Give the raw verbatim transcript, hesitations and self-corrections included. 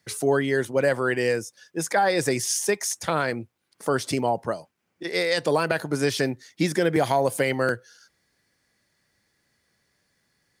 four years, whatever it is. This guy is a six-time first-team All-Pro. At the linebacker position, he's going to be a Hall of Famer.